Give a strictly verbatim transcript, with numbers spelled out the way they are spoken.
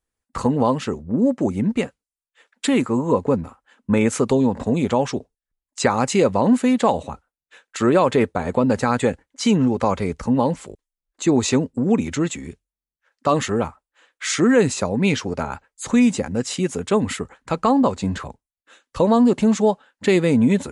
滕王是无不淫变。这个恶棍呢，每次都用同一招数，假借王妃召唤，只要这百官的家眷进入到这滕王府，就行无礼之举。当时啊，时任小秘书的崔简的妻子郑氏，她刚到京城，滕王就听说这位女子